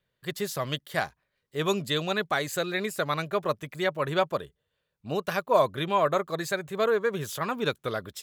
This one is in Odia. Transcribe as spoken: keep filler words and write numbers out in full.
କିଛି ସମୀକ୍ଷା ଏବଂ ଯେଉଁମାନେ ପାଇସାରିଲେଣି ସେମାନଙ୍କ ପ୍ରତିକ୍ରିୟା ପଢ଼ିବା ପରେ, ମୁଁ ତାହାକୁ ଅଗ୍ରିମ ଅର୍ଡର କରିସାରିଥିବାରୁ ଏବେ ଭୀଷଣ ବିରକ୍ତ ଲାଗୁଛି।